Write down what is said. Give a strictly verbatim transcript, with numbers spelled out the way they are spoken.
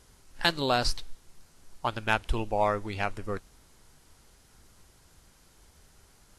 And last, on the map toolbar we have the vertex.